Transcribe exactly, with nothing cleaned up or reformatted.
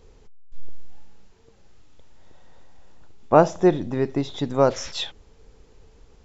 пастырь две тысячи двадцать